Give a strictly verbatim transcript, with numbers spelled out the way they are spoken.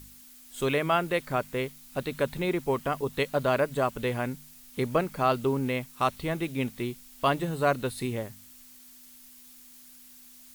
ਸੁਲੇਮਾਨ ਦੇ ਖਾਤੇ ਅਤਿਕਥਨੀ ਰਿਪੋਰਟਾਂ ਉੱਤੇ ਅਧਾਰਤ ਜਾਪਦੇ ਹਨ, ਇਬਨ ਖਾਲਦੂਨ ਨੇ ਹਾਥੀਆਂ ਦੀ ਗਿਣਤੀ ਪੰਜ ਹਜ਼ਾਰ ਦੱਸੀ ਹੈ।